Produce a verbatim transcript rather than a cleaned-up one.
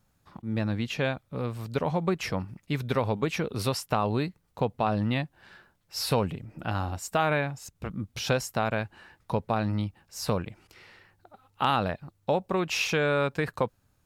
mianowicie w Drohobyciu. I w Drohobyciu zostały kopalnie soli. Stare, przestare kopalni soli. Ale oprócz tych kopalni